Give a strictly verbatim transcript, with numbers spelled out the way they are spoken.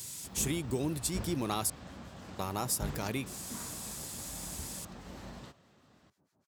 شری گوند جی کی مناسبانہ سرکاری